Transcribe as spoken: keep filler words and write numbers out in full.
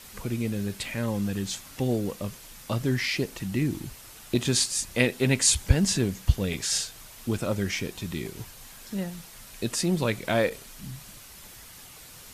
putting it in a town that is full of other shit to do. It's just an expensive place with other shit to do. Yeah. It seems like I...